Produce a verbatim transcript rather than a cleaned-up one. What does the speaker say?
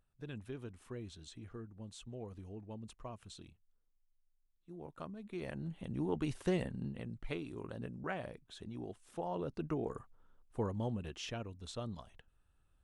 Then in vivid phrases he heard once more the old woman's prophecy. "You will come again, and you will be thin and pale and in rags, and you will fall at the door." For a moment it shadowed the sunlight.